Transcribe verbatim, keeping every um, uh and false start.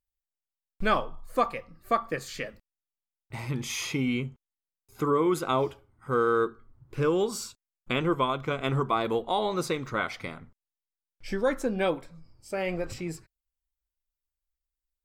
No, fuck it. Fuck this shit. And she throws out her pills and her vodka and her Bible all in the same trash can. She writes a note saying that she's